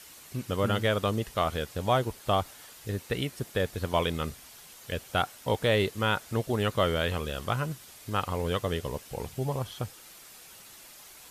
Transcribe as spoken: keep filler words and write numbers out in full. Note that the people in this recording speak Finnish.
Me voidaan mm. kertoa, mitkä asiat se vaikuttaa, ja sitten itse teette sen valinnan, että okei, mä nukun joka yö ihan liian vähän, mä haluan joka viikonloppu olla humalassa,